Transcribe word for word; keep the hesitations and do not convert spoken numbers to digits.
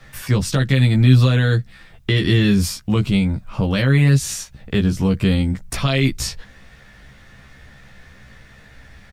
You'll start getting a newsletter. It is looking hilarious. It is looking tight.